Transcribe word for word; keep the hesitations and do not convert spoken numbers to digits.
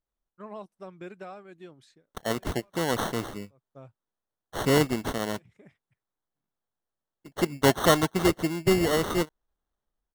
iki bin on altıdan beri devam ediyormuş ya. Abi çok yavaş yazıyor. Hatta. Şöyle diyeyim sana. doksan dokuz Ekim'de arası